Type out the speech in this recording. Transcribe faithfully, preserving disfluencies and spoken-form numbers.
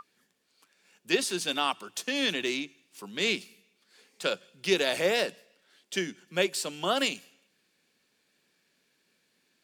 This is an opportunity for me to get ahead, to make some money.